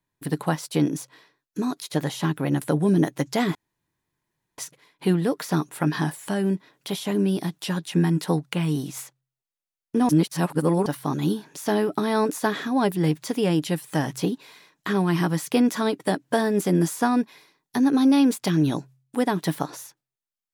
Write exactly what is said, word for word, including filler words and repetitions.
for the questions, much to the chagrin of the woman at the desk, who looks up from her phone to show me a judgmental gaze. Not funny, so I answer how I've lived to the age of thirty, how I have a skin type that burns in the sun, and that my name's Daniel, without a fuss.